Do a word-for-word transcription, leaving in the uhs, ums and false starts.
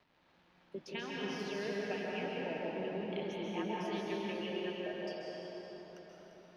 The town is served by an airport known as the Alexander Major Airport.